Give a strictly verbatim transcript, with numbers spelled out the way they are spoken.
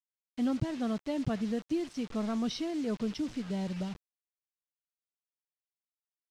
e non perdono tempo a divertirsi con ramoscelli o con ciuffi d'erba.